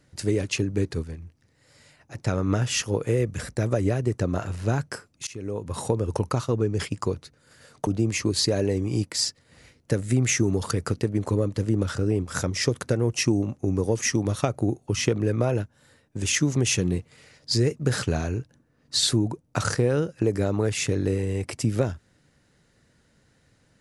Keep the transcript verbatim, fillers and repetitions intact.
כתבי יד של בטהובן. אתה ממש רואה בכתב היד את המאבק שלו בחומר, כל כך הרבה מחיקות. קודים שהוא עושה עליהם איקס, תווים שהוא מוחק, כותב במקומם תווים אחרים, חמשות קטנות שהוא, מרוב שהוא מחק, הוא רושם למעלה, ושוב משנה. זה בכלל סוג אחר לגמרי של uh, כתיבה.